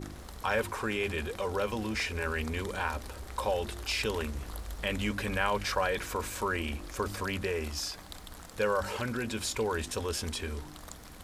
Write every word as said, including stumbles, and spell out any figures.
I have created a revolutionary new app called Chilling, and you can now try it for free for three days. There are hundreds of stories to listen to.